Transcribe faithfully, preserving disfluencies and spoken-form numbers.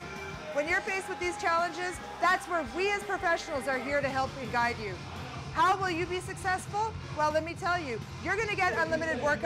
When you're faced with these challenges, that's where we as professionals are here to help and guide you. How will you be successful? Well, let me tell you, you're going to get unlimited work